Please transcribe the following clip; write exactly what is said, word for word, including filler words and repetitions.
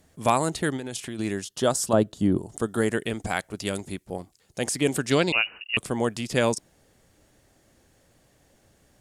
Volunteer ministry leaders just like you for greater impact with young people. Thanks again for joining us. Look for more details